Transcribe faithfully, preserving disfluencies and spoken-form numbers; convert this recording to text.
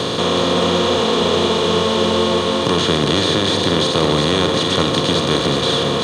Προσεγγίσεις στην ισταγωγία της ψαλτικής τέχνης.